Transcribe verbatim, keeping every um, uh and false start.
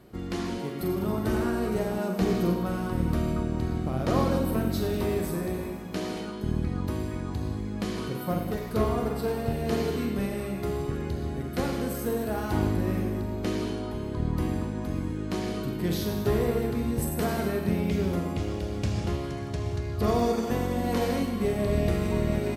Che tu non hai avuto mai parole in francese per farti accorgere di me le calde serate, tu che scendevi in strada ed io tornerei indietro.